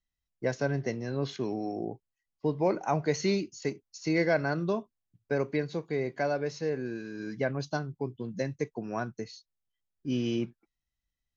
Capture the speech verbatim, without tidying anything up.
ya están entendiendo su fútbol, aunque sí se sigue ganando, pero pienso que cada vez el, ya no es tan contundente como antes. Y